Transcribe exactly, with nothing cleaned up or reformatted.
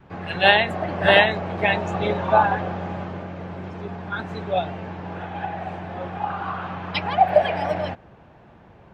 And then, then you can just lean it back. Just do the constant one. I kind of feel like I look like